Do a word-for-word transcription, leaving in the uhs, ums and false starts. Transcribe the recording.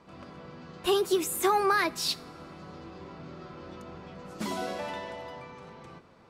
Thank you so much!